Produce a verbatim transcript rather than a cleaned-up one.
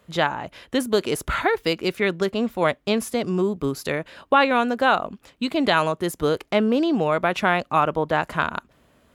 Jai. This book is perfect if you're looking for an instant mood booster while you're on the go. You can download this book and many more by trying audible dot com.